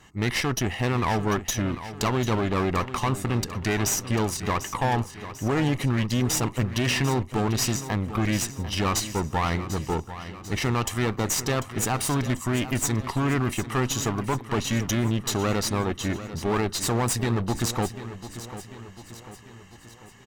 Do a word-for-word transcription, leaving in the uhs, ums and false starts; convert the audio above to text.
make sure to head on over to w w w dot confident data skills dot com, where you can redeem some additional bonuses and goodies just for buying the book. Make sure not to forget that step. It's absolutely free. It's included with your purchase of the book, but you do need to let us know that you bought it. So once again, the book is called